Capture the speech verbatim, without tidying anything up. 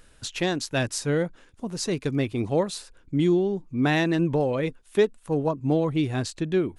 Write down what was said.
Chance that, sir, for the sake of making horse, mule, man, and boy fit for what more he has to do.